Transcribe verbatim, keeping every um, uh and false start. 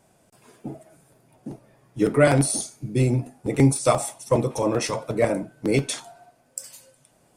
Your Gran's been nicking stuff from the corner shop again, mate.